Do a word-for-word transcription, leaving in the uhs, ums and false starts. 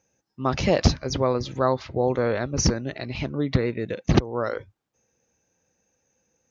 Marquette, as well as Ralph Waldo Emerson and Henry David Thoreau.